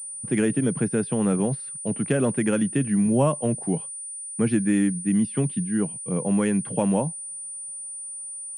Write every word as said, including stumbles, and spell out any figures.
L'intégralité de mes prestations en avance, en tout cas l'intégralité du mois en cours. Moi, j'ai des des missions qui durent, heu, en moyenne trois mois.